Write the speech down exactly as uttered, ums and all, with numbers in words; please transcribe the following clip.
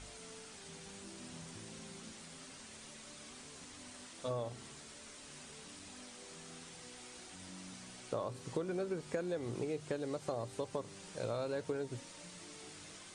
اه. ده اصل كل الناس بتتكلم، نيجي نتكلم مثلا على السفر، يعني الاقي كل الناس